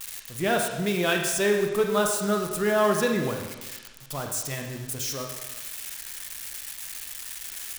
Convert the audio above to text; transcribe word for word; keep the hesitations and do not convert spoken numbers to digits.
If you ask me, I'd say we couldn't last another three hours anyway, replied Stanley with a shrug.